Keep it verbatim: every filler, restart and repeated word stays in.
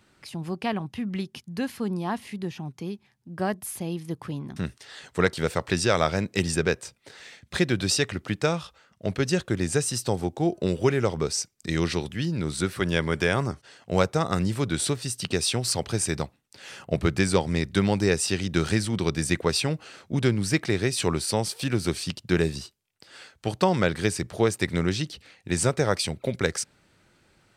L'action vocale en public d'Euphonia fut de chanter « God Save the Queen ». Hum, voilà qui va faire plaisir à la reine Elisabeth. Près de deux siècles plus tard, on peut dire que les assistants vocaux ont roulé leur bosse. Et aujourd'hui, nos Euphonia modernes ont atteint un niveau de sophistication sans précédent. On peut désormais demander à Siri de résoudre des équations ou de nous éclairer sur le sens philosophique de la vie. Pourtant, malgré ces prouesses technologiques, les interactions complexes